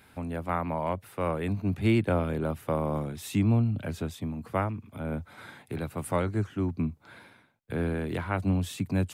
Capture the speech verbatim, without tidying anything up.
Jeg varmer op for enten Peter eller for Simon, altså Simon Kvam, øh, eller for Folkeklubben. Øh, jeg har nogle signatur